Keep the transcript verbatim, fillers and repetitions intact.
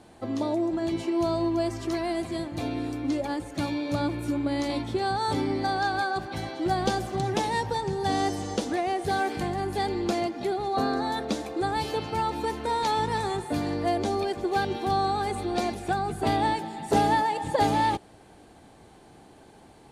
A moment you always treasure, we ask Allah to make your love last forever. Let's raise our hands and make dua like the Prophet taught us, and with one voice let's all say